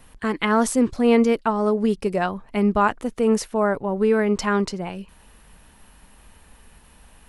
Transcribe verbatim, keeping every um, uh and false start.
Aunt Allison planned it all a week ago and bought the things for it while we were in town today.